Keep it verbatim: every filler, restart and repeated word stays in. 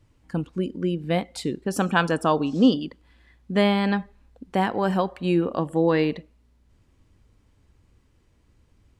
completely vent to, because sometimes that's all we need, then that will help you avoid